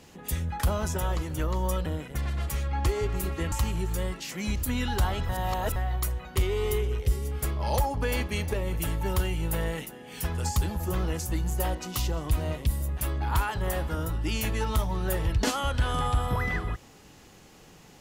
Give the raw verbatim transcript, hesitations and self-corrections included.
Cause I am your one. Baby, them even treat me like that. Hey. Oh baby, baby, believe it. The simplest things that you show me, I never leave you lonely, no, no.